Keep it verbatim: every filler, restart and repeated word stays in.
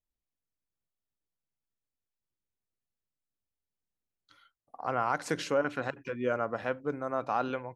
انا عكسك شويه في الحته دي، انا بحب ان انا اتعلم